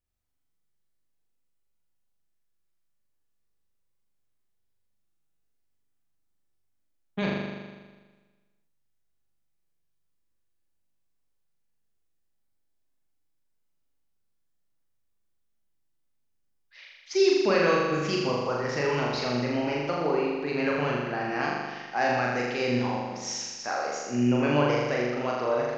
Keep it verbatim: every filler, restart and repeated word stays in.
Hmm. Sí, pero pues sí, pues puede ser una opción. De momento voy primero con el plan A, además de que no, pues, sabes, no me molesta ir como a todas las